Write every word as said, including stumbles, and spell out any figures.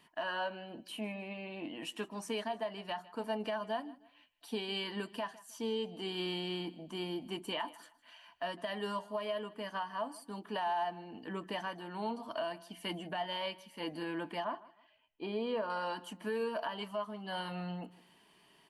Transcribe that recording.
Euh, tu, je te conseillerais d'aller vers Covent Garden, qui est le quartier des des, des théâtres. Euh, t'as le Royal Opera House, donc la l'opéra de Londres, euh, qui fait du ballet, qui fait de l'opéra. Et euh, tu peux aller voir une